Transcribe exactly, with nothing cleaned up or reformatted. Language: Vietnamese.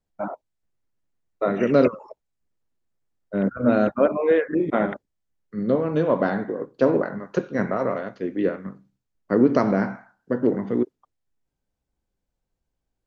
À, và cho nên là, ờ, nên là nói nói nếu mà nếu nếu mà bạn của cháu của bạn nó thích ngành đó rồi á, thì bây giờ nó phải quyết tâm đã, bắt buộc nó phải quyết